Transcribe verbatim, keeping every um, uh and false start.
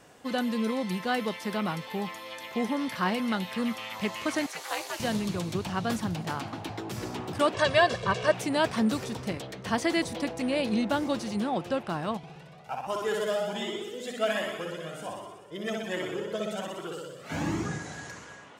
부담 등으로 미가입 업체가 많고 보험 가액만큼 백 퍼센트 가입하지 않는 경우도 다반사입니다. 그렇다면 아파트나 단독주택, 다세대 주택 등의 일반 거주지는 어떨까요? 아파트에서 난 물이 순식간에 번지면서 인명피해가 몇 땅이 차로 퍼졌습니다.